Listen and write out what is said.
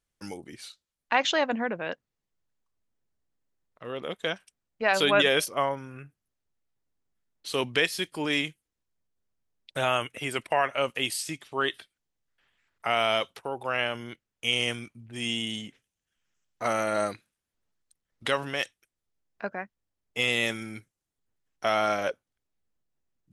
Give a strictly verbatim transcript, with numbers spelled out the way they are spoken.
movies. I actually haven't heard of it. Oh, really? Okay. Yeah, So what? yes, um, so basically, um, he's a part of a secret uh program in the uh government, Okay. and uh